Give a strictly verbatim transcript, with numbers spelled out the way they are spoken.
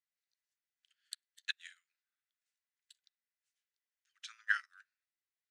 and you put them together